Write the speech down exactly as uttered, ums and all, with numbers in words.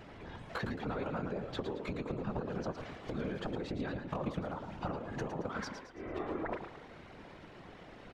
큰 변화가 일어났는데 저도 굉장히 궁금하고 그래서 오늘 종족의 신기한 어, 이 순간을 바로 들어보도록 하겠습니다.